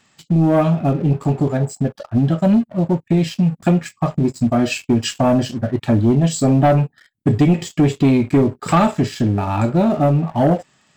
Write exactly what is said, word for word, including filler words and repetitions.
nur ähm, in Konkurrenz mit anderen europäischen Fremdsprachen, wie zum Beispiel Spanisch oder Italienisch, sondern bedingt durch die geografische Lage ähm, auch